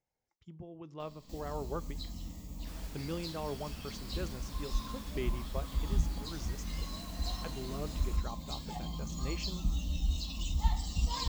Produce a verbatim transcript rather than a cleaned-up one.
People would love a four-hour work week. The million-dollar one-person business feels clickbaity, but it is irresistible. I'd love to get dropped off at that destination,